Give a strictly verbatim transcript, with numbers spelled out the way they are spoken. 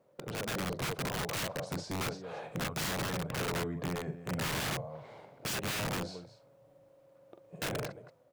just making us go through the whole conference to see us, you know, dominate and play the way we did. You know, uh, it was, yeah,